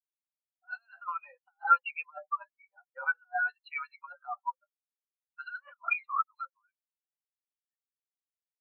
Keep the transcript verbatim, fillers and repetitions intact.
उन्होंने सात बजे के बाद बात की या फिर सात बजे छह बजे के बाद काम होता तो मैं छोड़ दूंगा